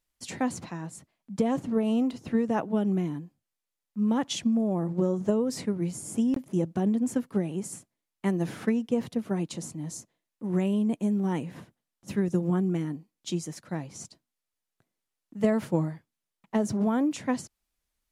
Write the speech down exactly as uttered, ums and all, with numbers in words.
trespass, death reigned through that one man, much more will those who receive the abundance of grace and the free gift of righteousness reign in life through the one man, Jesus Christ. Therefore, as one trespass